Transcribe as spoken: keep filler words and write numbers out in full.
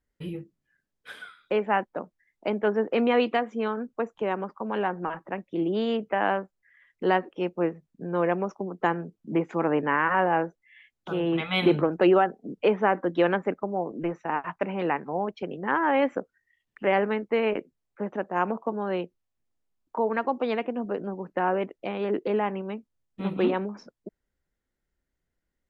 Exacto. Entonces, en mi habitación, pues quedamos como las más tranquilitas, las que pues no éramos como tan desordenadas, Tan que de tremendo. pronto iban, exacto, que iban a ser como desastres en la noche, ni nada de eso. Realmente, pues tratábamos como de, con una compañera que nos, ve- nos gustaba ver el, el anime, nos Ujú. veíamos